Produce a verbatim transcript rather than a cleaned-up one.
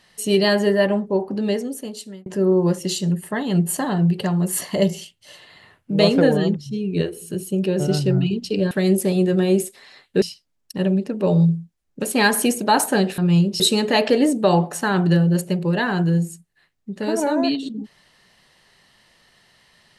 Siri, às vezes, era um pouco do mesmo sentimento assistindo Friends, sabe? Que é uma série bem Nossa, eu das amo. antigas, assim, que eu assistia Aham. bem antiga. Friends ainda, mas eu- era muito bom. Assim, assisto bastante, ultimamente. Eu tinha até aqueles box, sabe, da- das temporadas. Então eu sabia. Caraca.